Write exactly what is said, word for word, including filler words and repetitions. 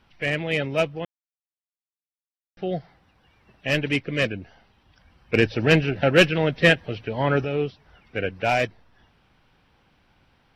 family and loved ones, and to be commended. But its original intent was to honor those that had died